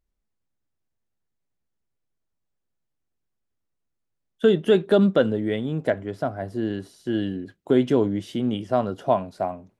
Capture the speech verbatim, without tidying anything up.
所以最根本的原因，感觉上还是是归咎于心理上的创伤。